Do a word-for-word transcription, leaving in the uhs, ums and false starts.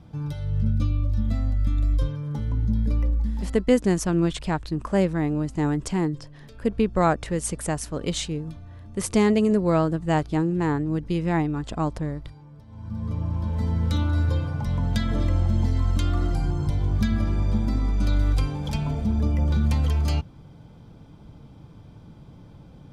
If the business on which Captain Clavering was now intent could be brought to a successful issue, the standing in the world of that young man would be very much altered.